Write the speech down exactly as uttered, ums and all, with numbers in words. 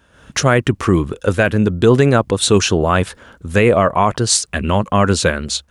tried to prove that in the building up of social life, they are artists and not artisans.